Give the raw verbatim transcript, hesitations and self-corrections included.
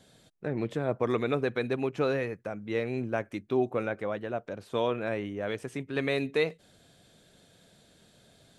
Hay muchas, por lo menos depende mucho de también la actitud con la que vaya la persona y a veces simplemente